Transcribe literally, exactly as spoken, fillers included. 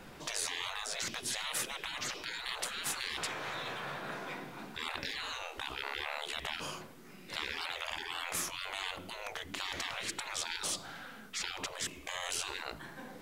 Design, das sich speziell für die Deutsche Bahn entworfen hat. Am Ende jedoch, der Mann der Reihen vor mir in umgekehrter Richtung saß, schaute mich böse an.